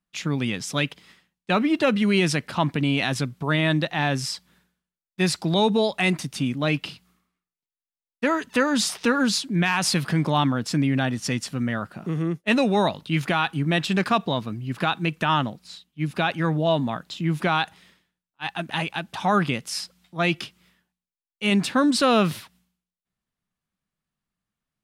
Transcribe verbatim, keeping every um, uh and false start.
truly is. Like, W W E as a company, as a brand, as this global entity, like, there, there's there's massive conglomerates in the United States of America. Mm-hmm. In the world. You've got, you mentioned a couple of them. You've got McDonald's. You've got your Walmarts. You've got I, I, I, Targets. Like, in terms of